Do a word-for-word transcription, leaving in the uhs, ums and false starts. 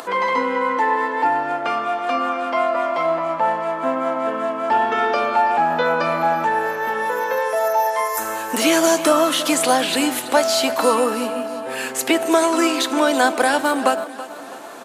Две ладошки сложив под щекой, спит малыш мой на правом боку.